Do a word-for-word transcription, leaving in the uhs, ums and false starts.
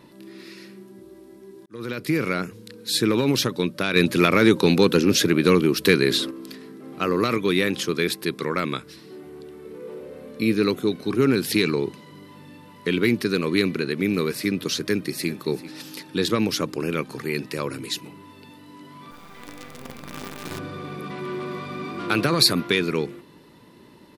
Lo de la Tierra se lo vamos a contar entre la radio con botas y un servidor de ustedes a lo largo y ancho de este programa, y de lo que ocurrió en el cielo el veinte de noviembre de mil novecientos setenta y cinco les vamos a poner al corriente ahora mismo. Andaba San Pedro